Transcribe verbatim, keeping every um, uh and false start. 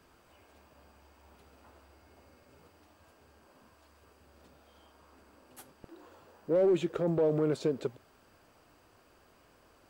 Why was your combine winner sent to